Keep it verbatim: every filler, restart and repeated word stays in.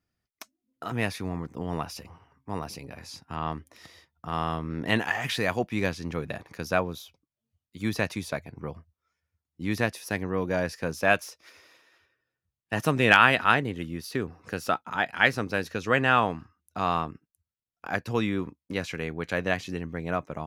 let me ask you one more, one last thing, one last thing, guys. Um, um, and I, actually, I hope you guys enjoyed that because that was use that two second rule. Use that two second rule, guys, because that's that's something that I I need to use too. Because I I sometimes because right now, um, I told you yesterday, which I actually didn't bring it up at all.